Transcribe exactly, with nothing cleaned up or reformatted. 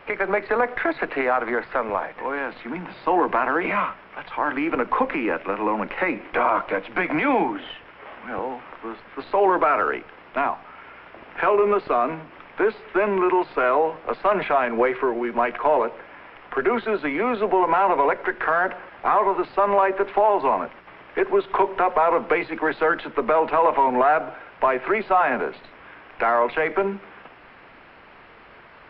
It makes electricity out of your sunlight. Oh, yes. You mean the solar battery? Yeah. That's hardly even a cookie yet, let alone a cake. Doc, that's big news. Well, the, the solar battery. Now, held in the sun, this thin little cell, a sunshine wafer we might call it, produces a usable amount of electric current out of the sunlight that falls on it. It was cooked up out of basic research at the Bell Telephone Lab by three scientists, Darrell Chapin,